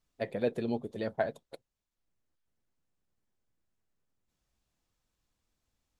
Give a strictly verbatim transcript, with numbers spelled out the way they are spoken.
الاكلات اللي ممكن تلاقيها في حياتك.